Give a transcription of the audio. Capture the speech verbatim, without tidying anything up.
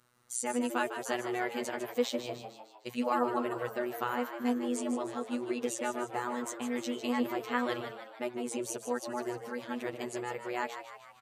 seventy-five percent of Americans are deficient in. If you are a woman over thirty-five, magnesium will help you rediscover balance, energy, and vitality. Magnesium supports more than three hundred enzymatic reactions.